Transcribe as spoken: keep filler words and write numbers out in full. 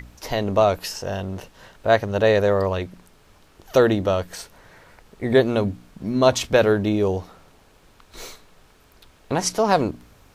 ten bucks, and back in the day they were like thirty bucks. You're getting a much better deal. And I still haven't